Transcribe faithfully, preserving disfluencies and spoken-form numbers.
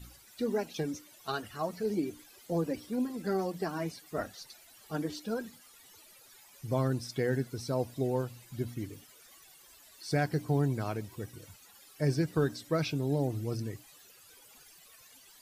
Directions on how to leave, or the human girl dies first. Understood? Barnes stared at the cell floor, defeated. Sakakorn nodded quickly, as if her expression alone wasn't enough.